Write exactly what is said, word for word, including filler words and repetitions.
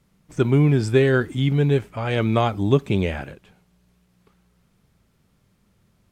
The moon is there even if I am not looking at it.